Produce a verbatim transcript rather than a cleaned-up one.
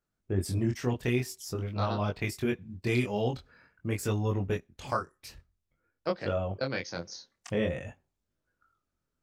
It's neutral taste, so there's not uh-huh. a lot of taste to it. Day old makes it a little bit tart. Okay, so, that makes sense. Yeah.